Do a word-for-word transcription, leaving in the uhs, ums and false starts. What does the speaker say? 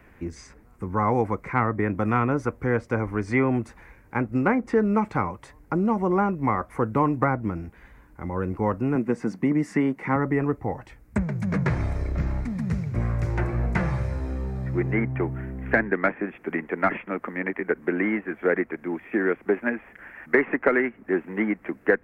The row over Caribbean bananas appears to have resumed, and nineteen not out, another landmark for Don Bradman. I'm Maureen Gordon, and this is B B C Caribbean Report. We need to send a message to the international community that Belize is ready to do serious business. Basically, there's need to get